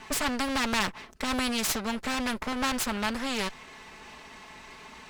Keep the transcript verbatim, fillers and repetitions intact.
सानदों नामा गामिनि सुबुंफ्रा नोंखौ मान सनमान होयो?